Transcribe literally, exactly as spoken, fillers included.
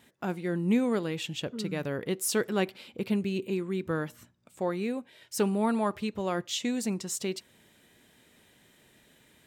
of your new relationship mm. together. It's like it can be a rebirth for you. So more and more people are choosing to stay together.